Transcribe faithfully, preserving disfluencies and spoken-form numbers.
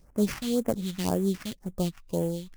They say that he values it above gold.